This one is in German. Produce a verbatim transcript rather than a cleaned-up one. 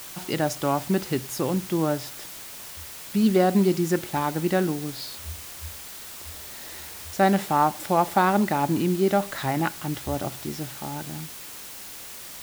ihr das Dorf mit Hitze und Durst. Wie werden wir diese Plage wieder los? Seine Vorfahren gaben ihm jedoch keine Antwort auf diese Frage.